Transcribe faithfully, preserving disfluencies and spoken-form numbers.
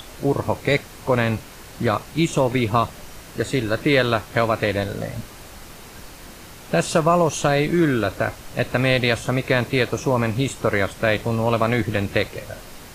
Urho Kekkonen ja Iso Viha, ja sillä tiellä he ovat edelleen. Tässä valossa ei yllätä, että mediassa mikään tieto Suomen historiasta ei tunnu olevan yhdentekevä.